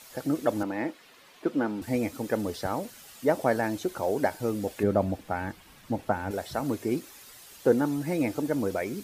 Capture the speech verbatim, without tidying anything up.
các nước Đông Nam Á. Trước năm hai nghìn không trăm mười sáu, giá khoai lang xuất khẩu đạt hơn một triệu đồng một tạ, một tạ là sáu mươi ki lô gam. Từ năm hai nghìn không trăm mười bảy